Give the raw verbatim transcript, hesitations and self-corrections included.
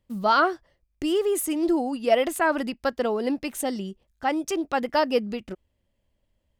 ವಾಹ್! ಪಿ.ವಿ. ಸಿಂಧು ಎರಡು ಸಾವಿರದ ಇಪ್ಪತ್ತರ ಒಲಿಂಪಿಕ್ಸಲ್ಲಿ ಕಂಚಿನ್ ಪದಕ ಗೆದ್ಬಿಟ್ರು!